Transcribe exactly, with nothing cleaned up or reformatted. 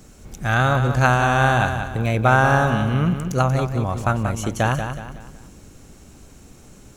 อ้าวคุณทาเป็นไงบ้างเล่าให้คุณหมอฟังหน่อยสิจ๊ะ